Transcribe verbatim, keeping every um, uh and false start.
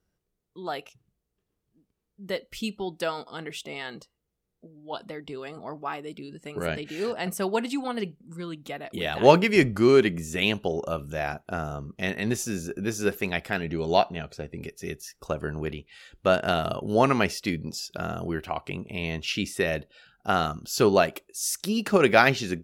like, that people don't understand what they're doing or why they do the things right. that they do. And so what did you want to really get at? Yeah. With that? Well, I'll give you a good example of that. Um, and, and this is, this is a thing I kind of do a lot now, cause I think it's, it's clever and witty, but, uh, one of my students, uh, we were talking and she said, um, so like Ski Kotegaeshi is a